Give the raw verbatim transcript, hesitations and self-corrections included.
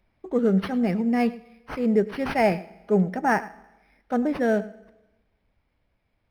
của Hường trong ngày hôm nay xin được chia sẻ cùng các bạn. Còn bây giờ,